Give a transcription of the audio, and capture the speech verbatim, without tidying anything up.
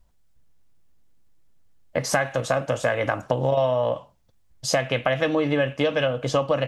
Exacto, exacto. O sea que tampoco. O sea que parece muy divertido, pero que solo puedes